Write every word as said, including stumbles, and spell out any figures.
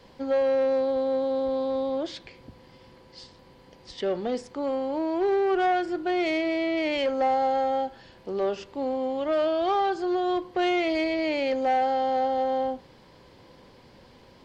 що миску розбила, ложку розлупила.